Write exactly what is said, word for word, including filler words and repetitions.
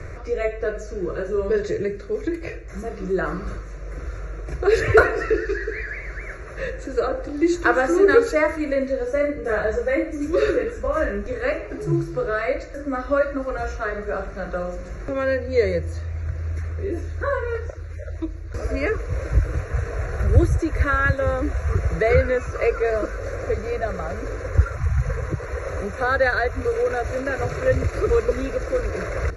direkt dazu. Also welche Elektronik? Das ist die Lampe. Das ist auch die Licht. Aber es sind auch sehr viele Interessenten da. Also wenn Sie jetzt wollen, direkt bezugsbereit, das mache heute noch unterschreiben für achthunderttausend. Was haben wir denn hier jetzt? Hier? Rustikale Wellness-Ecke für jedermann. Ein paar der alten Bewohner sind da noch drin, wurden nie gefunden.